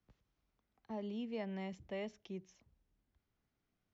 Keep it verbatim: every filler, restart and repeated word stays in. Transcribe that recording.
оливия на стс кидс